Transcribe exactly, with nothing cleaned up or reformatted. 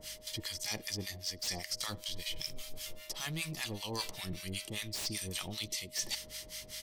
because that isn't his exact start position. Timing at a lower point where you can see that it only takes